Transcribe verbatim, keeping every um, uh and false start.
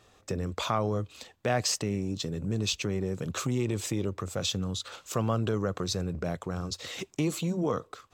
and empower backstage and administrative and creative theater professionals from underrepresented backgrounds. If you work